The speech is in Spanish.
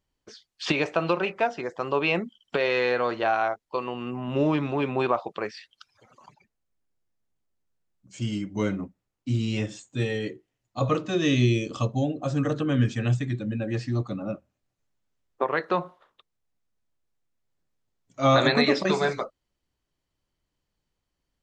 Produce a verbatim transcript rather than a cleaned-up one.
sigue estando rica, sigue estando bien, pero ya con un muy, muy, muy bajo precio. Sí, bueno. Y este, aparte de Japón, hace un rato me mencionaste que también había sido Canadá. ¿Correcto? ¿A, a También ahí cuántos estuve en... países?